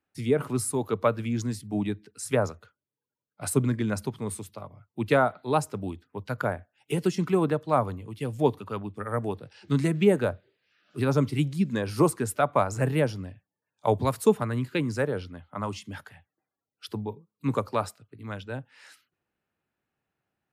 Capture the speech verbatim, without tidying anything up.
сверхвысокая подвижность будет связок, особенно голеностопного сустава. У тебя ласта будет вот такая. И это очень клево для плавания. У тебя вот какая будет работа. Но для бега у тебя должна быть ригидная, жесткая стопа, заряженная. А у пловцов она никакая не заряженная. Она очень мягкая. Чтобы, ну, как ласта, понимаешь, да?